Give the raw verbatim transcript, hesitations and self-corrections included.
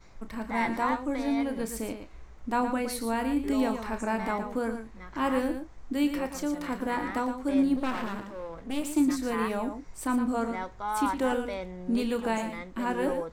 थाग्रा दाउफोरजों लोगोसे दावबायस'आरि दैयाव थाग्रा दाउफोर आरो दै खाथियाव थाग्रा दाउफोरनि बाहा। बे सेंक्सुवेरियाव सांभर, चीतल, नीलगाय आरो